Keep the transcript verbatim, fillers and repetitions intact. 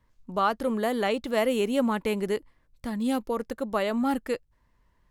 பாத்ரூம்ல லைட் வேற எரிய மாட்டேங்குது, தனியா போறதுக்கு பயமா இருக்கு.